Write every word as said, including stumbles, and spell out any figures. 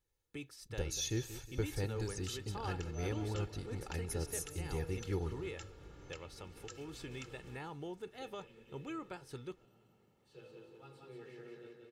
Das Schiff befände sich in einem mehrmonatigen Einsatz in der Region.